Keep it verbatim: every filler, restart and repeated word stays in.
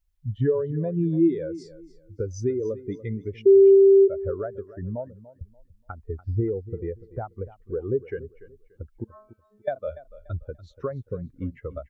During many years, the zeal of the English the hereditary monarch and his zeal for the established religion had grown together and had strengthened each other.